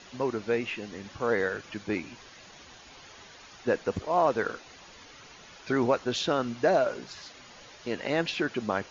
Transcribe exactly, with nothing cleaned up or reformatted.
motivation in prayer to be that the Father, through what the Son does, in answer to my